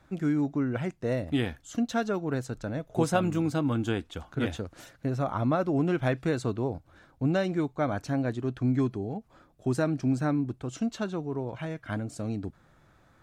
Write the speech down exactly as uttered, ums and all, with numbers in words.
교육을 할 때 예. 순차적으로 했었잖아요. 고삼, 중삼 먼저 했죠. 그렇죠. 예. 그래서 아마도 오늘 발표에서도 온라인 교육과 마찬가지로 등교도 고삼, 중삼부터 순차적으로 할 가능성이 높습니다.